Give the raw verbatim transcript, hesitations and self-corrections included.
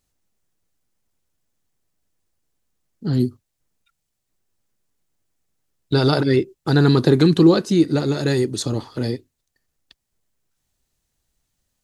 ايوه. لا لا رايق، انا لما ترجمته دلوقتي لا لا رايق بصراحه، رايق.